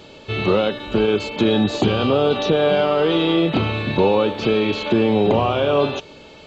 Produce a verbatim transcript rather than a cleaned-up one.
Breakfast in cemetery, boy tasting wild